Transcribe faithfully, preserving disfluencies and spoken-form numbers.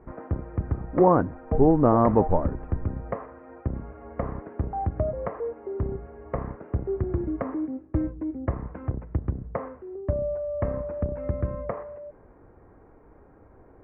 one. Pull knob apart.